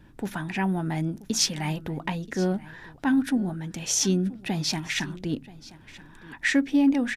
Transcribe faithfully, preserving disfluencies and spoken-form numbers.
不妨让我们一起来读哀歌，帮助我们的心转向上帝。诗篇六十